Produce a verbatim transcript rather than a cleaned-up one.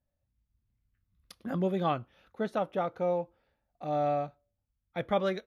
Now moving on, Krzysztof Jotko. Uh, I probably